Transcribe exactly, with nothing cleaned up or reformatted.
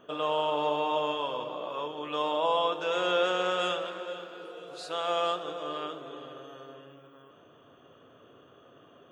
اولاد حسن